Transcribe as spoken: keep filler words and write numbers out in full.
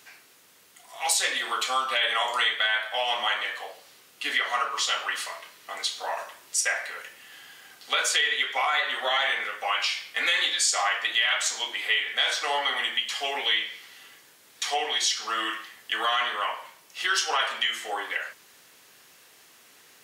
I'll send you a return tag and I'll bring it back all on my nickel. Give you a one hundred percent refund on this product. It's that good. Let's say that you buy it, you ride in it a bunch, and then you decide that you absolutely hate it. And that's normally when you'd be totally, totally screwed. You're on your own. Here's what I can do for you there.